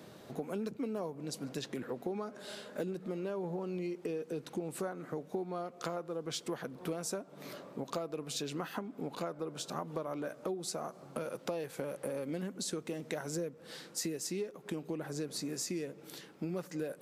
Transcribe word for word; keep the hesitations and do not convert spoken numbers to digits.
اللي نتمناه بالنسبة لتشكيل الحكومة، اللي نتمناه هو أن تكون فعلا حكومة قادرة باش توحد التوانسة وقادرة باش تجمعهم وقادرة باش تعبر على أوسع طائفة منهم، سواء كان كأحزاب سياسية أو كي نقول أحزاب سياسية ممثلة